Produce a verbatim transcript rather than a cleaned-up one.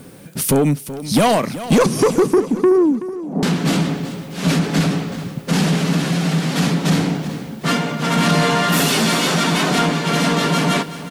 Vom Jahr. Juhu!